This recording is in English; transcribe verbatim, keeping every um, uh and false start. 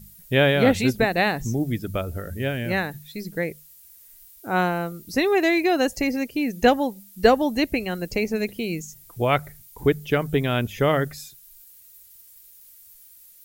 Yeah, yeah. Yeah, she's badass. Movies about her. Yeah, yeah. Yeah, she's great. Um. So anyway, there you go. That's Taste of the Keys. Double, double dipping on the Taste of the Keys. Quack, quit jumping on sharks.